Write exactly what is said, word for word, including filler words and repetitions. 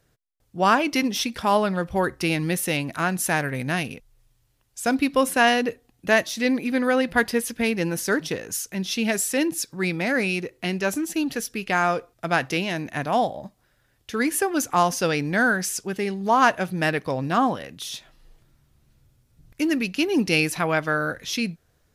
Why didn't she call and report Dan missing on Saturday night? Some people said that she didn't even really participate in the searches, and she has since remarried and doesn't seem to speak out about Dan at all. Teresa was also a nurse with a lot of medical knowledge. In the beginning days, however, she